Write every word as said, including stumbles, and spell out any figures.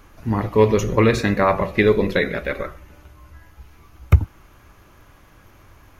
Marcó dos goles en cada partido contra Inglaterra.